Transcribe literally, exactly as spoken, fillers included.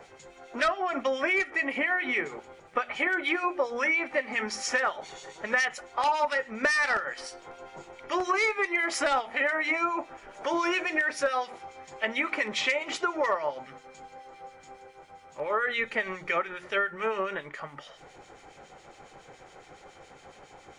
No one believed in Hear You, but Hear You believed in himself, and that's all that matters. Believe in yourself, Hear You. Believe in yourself, and you can change the world. Or you can go to the third moon and compl-